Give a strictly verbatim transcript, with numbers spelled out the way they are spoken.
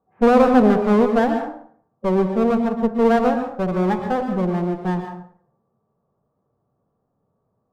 Flores hermafroditas, pedicelos articulados por debajo de la mitad.